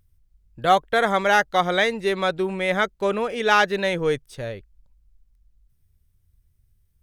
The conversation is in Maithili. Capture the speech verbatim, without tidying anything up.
डाक्टर हमरा कहलनि जे मधुमेहक कोनो इलाज नहि होयत छैक।